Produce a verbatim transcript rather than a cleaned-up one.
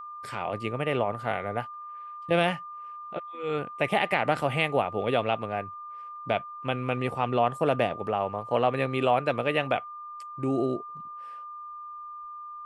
ขาวจริงก็ไม่ได้ร้อนขนาดนั้นนะใช่ไหมเออแต่แค่อากาศบ้านเขาแห้งกว่าผมก็ยอมรับเหมือนกันแบบมันมันมีความร้อนคนละแบบกับเรามั้งของเรามันยังมีร้อนแต่มันก็ยังแบบดู